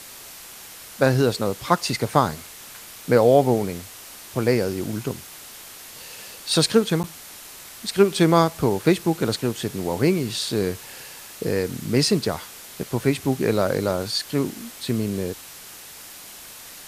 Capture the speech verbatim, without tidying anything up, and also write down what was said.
hvad hedder sådan noget, praktisk erfaring med overvågning på lageret i Uldum, så skriv til mig. Skriv til mig på Facebook, eller skriv til Den Uafhængiges øh, øh, Messenger på Facebook, eller, eller skriv til min, øh,